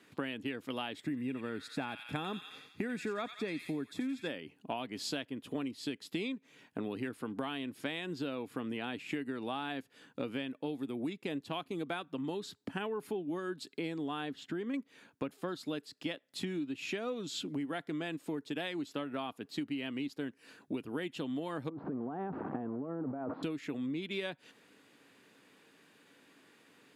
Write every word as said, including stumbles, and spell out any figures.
Brand here for Livestream Universe dot com. Here's your update for Tuesday, August second, twenty sixteen. And we'll hear from Brian Fanzo from the iSugar Live event over the weekend, talking about the most powerful words in live streaming. But first, let's get to the shows we recommend for today. We started off at two p m Eastern with Rachel Moore hosting Laugh and Learn about social media.